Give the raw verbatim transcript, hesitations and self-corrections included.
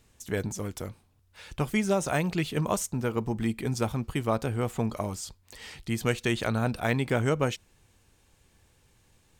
werden sollte. Doch wie sah es eigentlich im Osten der Republik in Sachen privater Hörfunk aus? Dies möchte ich anhand einiger Hörbeispiele